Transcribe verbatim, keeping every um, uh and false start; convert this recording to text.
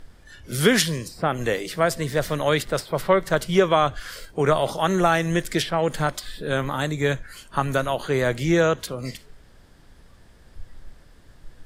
Vision Sunday. Ich weiß nicht, wer von euch das verfolgt hat, hier war oder auch online mitgeschaut hat. Ähm, einige haben dann auch reagiert und